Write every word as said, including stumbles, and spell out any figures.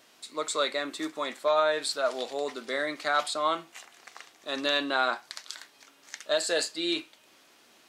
It looks like M two point fives that will hold the bearing caps on. And then uh, S S D